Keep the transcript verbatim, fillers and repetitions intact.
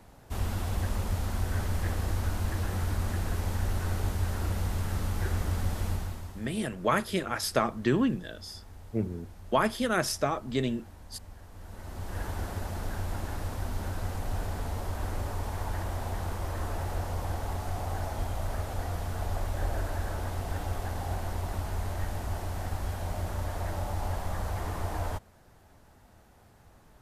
Man, why can't I stop doing this? Mm-hmm. Why can't I stop getting...